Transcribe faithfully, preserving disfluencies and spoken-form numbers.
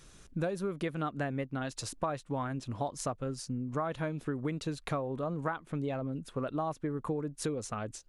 Those who have given up their midnights to spiced wines and hot suppers and ride home through winter's cold unwrapped from the elements will at last be recorded suicides.